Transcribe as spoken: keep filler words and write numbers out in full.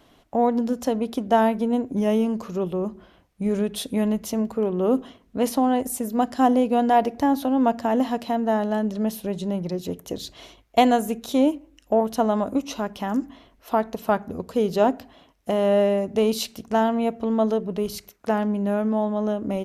Orada da tabii ki derginin yayın kurulu, yürüt, yönetim kurulu ve sonra siz makaleyi gönderdikten sonra makale hakem değerlendirme sürecine girecektir. En az iki, ortalama üç hakem farklı farklı okuyacak. Ee, değişiklikler mi yapılmalı, bu değişiklikler minör mü olmalı,